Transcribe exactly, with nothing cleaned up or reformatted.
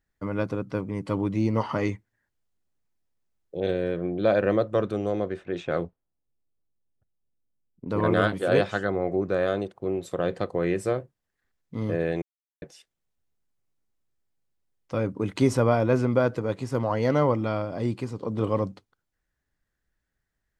تعملها تلات آلاف جنيه. طب ودي نوعها ايه؟ أم، لا الرامات برضو النوع ما بيفرقش قوي. ده يعني برضه ما عادي اي حاجة بيفرقش. موجودة يعني تكون سرعتها كويسة. امم. أه، عادي. طيب والكيسة بقى لازم بقى تبقى كيسة معينة ولا اي كيسة تقضي الغرض؟